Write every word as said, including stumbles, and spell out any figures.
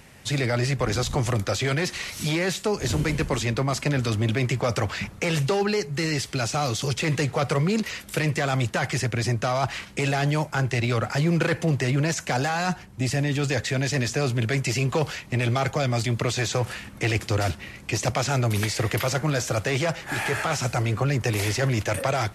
ilegales y por esas confrontaciones, y esto es un veinte por ciento más que en el dos mil veinticuatro. El doble de desplazados, ochenta y cuatro mil frente a la mitad que se presentaba el año anterior. Hay un repunte, hay una escalada, dicen ellos, de acciones en este dos mil veinticinco en el marco además de un proceso electoral. ¿Qué está pasando, ministro? ¿Qué pasa con la estrategia y qué pasa también con la inteligencia militar para